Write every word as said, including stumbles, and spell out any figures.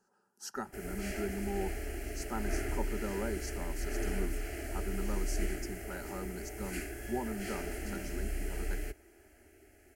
scrapping them and doing a more Spanish Copa del Rey style system of having the lower seeded team play at home, and it's done one and done essentially. You have a